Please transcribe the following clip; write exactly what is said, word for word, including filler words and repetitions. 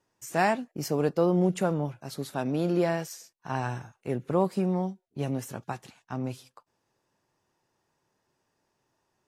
y sobre todo mucho amor a sus familias, a el prójimo y a nuestra patria, a México.